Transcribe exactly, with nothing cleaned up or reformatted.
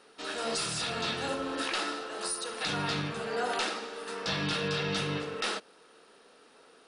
Close to you, close to find your love.